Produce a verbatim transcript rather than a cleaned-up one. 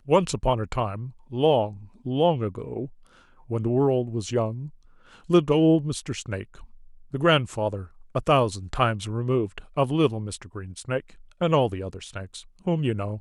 Once upon a time, long, long ago, when the world was young, lived old Mister Snake, the grandfather, a thousand times removed, of little Mister Greensnake, and all the other snakes, whom you know.